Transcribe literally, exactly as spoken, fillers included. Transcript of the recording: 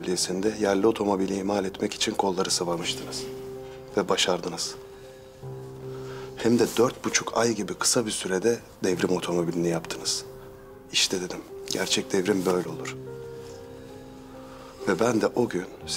Birliği'sinde yerli otomobili imal etmek için kolları sıvamıştınız. Ve başardınız. Hem de dört buçuk ay gibi kısa bir sürede devrim otomobilini yaptınız. İşte dedim, gerçek devrim böyle olur. Ve ben de o gün